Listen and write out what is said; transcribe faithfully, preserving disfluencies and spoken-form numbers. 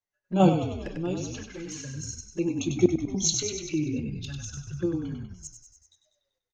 Note that most addresses link to Google Street View images of the buildings.